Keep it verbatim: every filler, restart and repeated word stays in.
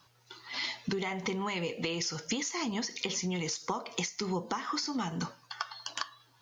Durante nueve de esos diez años, el señor Spock estuvo bajo su mando.